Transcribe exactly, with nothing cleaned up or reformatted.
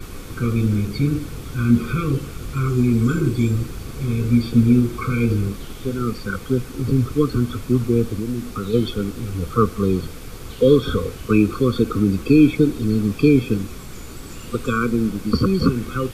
COVID nineteen, and how are we managing uh, this new crisis? General subject, it's important to put the epidemic prevention in the first place. Also, reinforce the communication and education regarding the disease and how